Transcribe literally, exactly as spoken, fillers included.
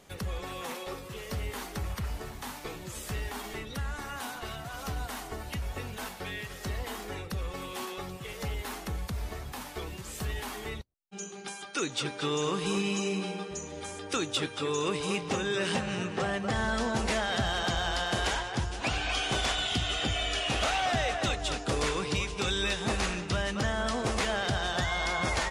तुझको ही तुझको ही दुल्हन बनाऊंगा, तुझको ही दुल्हन बनाऊंगा।